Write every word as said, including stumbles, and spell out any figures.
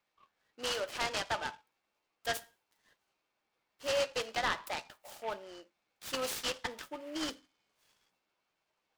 มีอยู่แค่เนี้ยแต่แบบจะพี่ปริ้นกระดาษแจกทุกคนคิวชิดอันทุ่นนี่